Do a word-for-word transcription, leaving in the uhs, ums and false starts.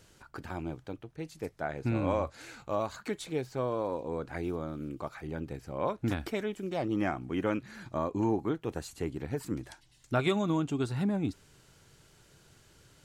그 다음에부터는 또 폐지됐다 해서 음. 어, 학교 측에서 어, 나의원과 관련돼서 특혜를 네. 준 게 아니냐 뭐 이런 어, 의혹을 또 다시 제기를 했습니다. 나경원 의원 쪽에서 해명이